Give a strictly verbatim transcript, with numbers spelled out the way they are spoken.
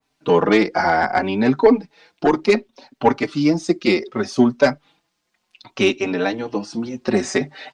torre a, a Ninel Conde. ¿Por qué? Porque fíjense que resulta que en el año dos mil trece